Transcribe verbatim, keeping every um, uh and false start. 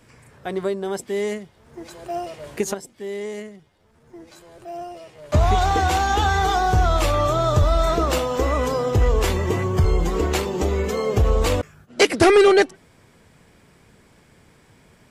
अनि बहिनी नमस्ते के छ नमस्ते एकदम इन्होंने